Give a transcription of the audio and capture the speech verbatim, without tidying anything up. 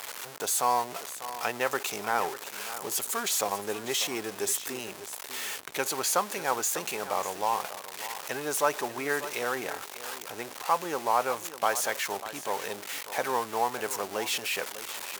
The song I Never Came Out was the first song that initiated this theme, because it was something I was thinking about a lot, and it is like a weird area. I think probably a lot of bisexual people in heteronormative relationship